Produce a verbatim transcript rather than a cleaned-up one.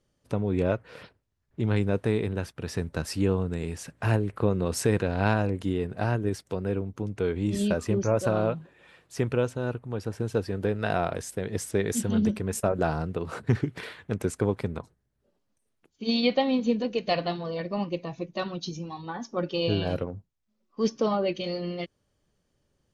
tartamudear. Imagínate en las presentaciones, al conocer a alguien, al exponer un punto de Y vista, siempre vas a dar, justo. siempre vas a dar como esa sensación de, nada, este, este, este man de qué me está hablando. Entonces, como que no. Sí, yo también siento que tartamudear como que te afecta muchísimo más porque Claro. justo de que en